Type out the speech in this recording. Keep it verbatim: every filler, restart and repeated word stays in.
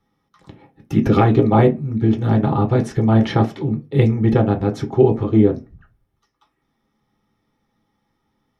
Die drei Gemeinden bilden eine Arbeitsgemeinschaft, um eng miteinander zu kooperieren.